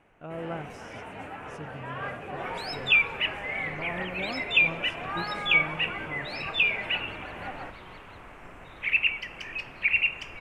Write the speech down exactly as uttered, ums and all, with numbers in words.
Alas, said the man Fox, my wife wants a big stone castle.